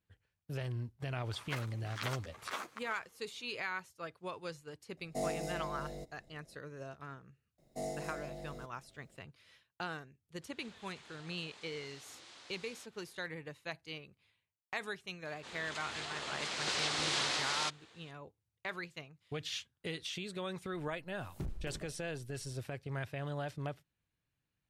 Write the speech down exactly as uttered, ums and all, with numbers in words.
than than I was feeling in that moment. Yeah. So she asked, like, what was the tipping point, and then I'll ask, uh, answer the um the how did I feel my last drink thing. Um, the tipping point for me is it basically started affecting everything that I care about in my life, my family, my job, you know, everything. Which it, she's going through right now. Jessica says this is affecting my family life and my